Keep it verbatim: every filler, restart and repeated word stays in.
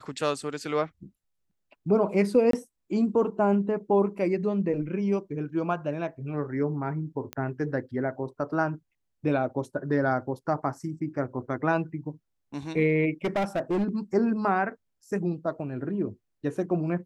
escuchado sobre ese lugar? Bueno, eso es importante porque ahí es donde el río, que es el río Magdalena, que es uno de los ríos más importantes de aquí de la costa atlántica, de la costa, de la costa pacífica, la costa atlántico. Uh-huh. eh, ¿Qué pasa? El, el mar se junta con el río y hace como una,